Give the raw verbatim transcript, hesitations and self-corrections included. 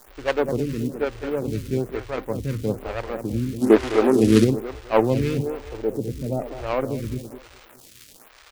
Fíjate por un delito activa cometió sexual por ser por pagar la civil de Simón de Llorén a un hombre sobre el que estaba una orden de